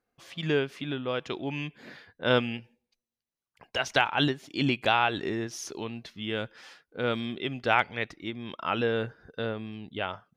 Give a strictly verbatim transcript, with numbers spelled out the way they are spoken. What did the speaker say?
viele, viele Leute um, ähm, dass da alles illegal ist und wir ähm, im Darknet eben alle ähm, ja,